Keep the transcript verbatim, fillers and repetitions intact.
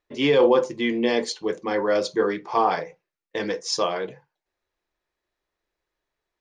idea what to do next with my Raspberry Pi, Emmett sighed.